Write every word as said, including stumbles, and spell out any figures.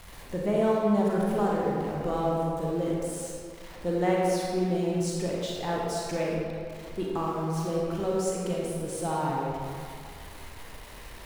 The veil never fluttered above the lips. The legs remained stretched out straight. The arms lay close against the side.